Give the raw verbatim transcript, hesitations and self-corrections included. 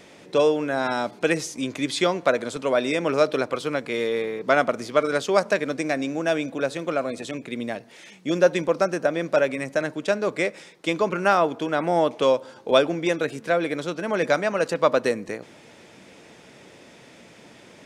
Toda una preinscripción para que nosotros validemos los datos de las personas que van a participar de la subasta, que no tengan ninguna vinculación con la organización criminal. Y un dato importante también para quienes están escuchando, que quien compre un auto, una moto o algún bien registrable que nosotros tenemos, le cambiamos la chapa patente.